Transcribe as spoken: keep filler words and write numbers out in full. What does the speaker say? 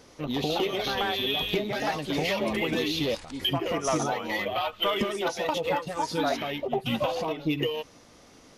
You shit back, get back to your winning shit. You fucking love that game. Throw yourself off the council estate, you fucking